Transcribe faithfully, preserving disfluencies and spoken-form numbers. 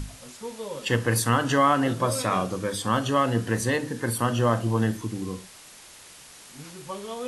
Cioè personaggio A nel passato, personaggio A nel presente, personaggio A tipo nel futuro.